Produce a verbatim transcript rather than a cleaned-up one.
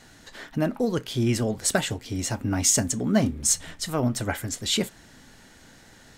And then all the keys, all the special keys, have nice sensible names. So if I want to reference the shift